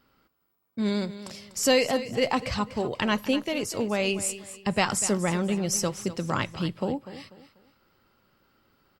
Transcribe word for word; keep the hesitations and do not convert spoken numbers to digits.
Mm. So a, a couple, and I think that it's always about surrounding yourself with the right people.